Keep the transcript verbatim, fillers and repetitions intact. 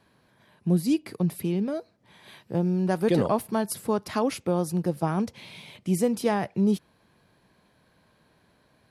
Musik und Filme, ähm, da wird genau. oftmals vor Tauschbörsen gewarnt. Die sind ja nicht